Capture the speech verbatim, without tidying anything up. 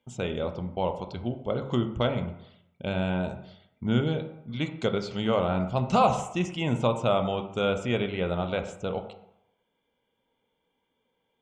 säger att de bara fått ihop är det sju poäng. Eh, nu lyckades vi göra en fantastisk insats här mot eh, serieledarna Leicester och